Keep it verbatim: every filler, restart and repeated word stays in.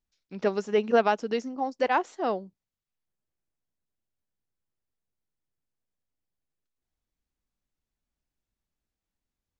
Então você tem que levar tudo isso em consideração.